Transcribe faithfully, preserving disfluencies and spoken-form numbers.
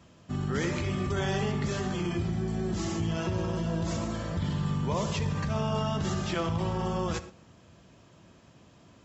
Breaking bread and communion, won't you come and join?